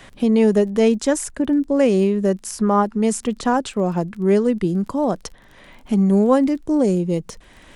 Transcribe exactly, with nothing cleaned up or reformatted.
He knew that they just couldn't believe that smart Mister Totoro had really been caught, and no one did believe it.